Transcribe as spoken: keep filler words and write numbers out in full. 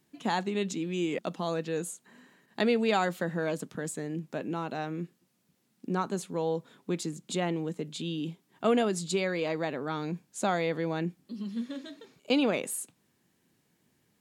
Kathy Najimy apologists. I mean, we are for her as a person, but not um, not this role, which is Jen with a G. Oh, no, it's Jerry. I read it wrong. Sorry, everyone. Anyways,